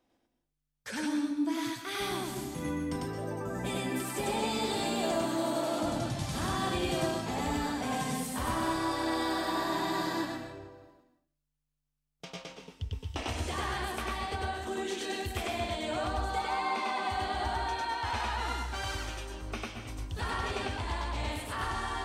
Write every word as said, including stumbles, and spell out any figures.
Komm wach auf in Stereo, Radio R S A. Das halbe Frühstück Stereo, Radio R S A.